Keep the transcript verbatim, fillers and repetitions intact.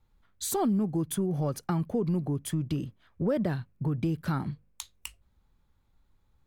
Sun no go too hot and cold no go too dey. Weather go dey calm.